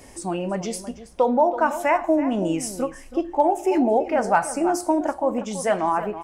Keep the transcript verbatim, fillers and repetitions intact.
Edson Lima diz que tomou café com o ministro, que confirmou que as vacinas contra a Covid dezenove